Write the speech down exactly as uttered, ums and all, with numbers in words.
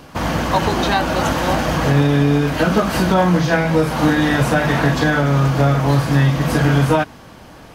O koks ženklas buvo? Ten toks įdomus ženklas, kurį jie sakė, kad čia dar vos ne iki civilizacijos.